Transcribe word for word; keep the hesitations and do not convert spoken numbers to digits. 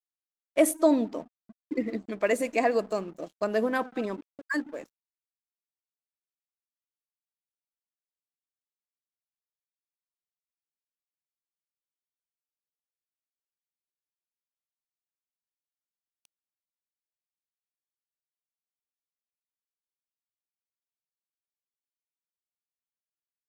Es tonto. Me parece que es algo tonto. Cuando es una opinión personal, pues.